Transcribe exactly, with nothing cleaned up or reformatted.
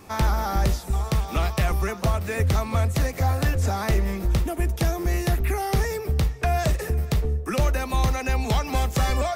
Not everybody come and take a little time. No, it can be a crime. Hey, blow them on and them one more time.